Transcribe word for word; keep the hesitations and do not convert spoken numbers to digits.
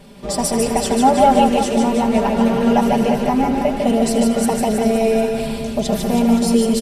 O sea, se lo dice a su novia, o bien su novia me va a poner una directamente, pero si lo que sacas de pues, obscenos y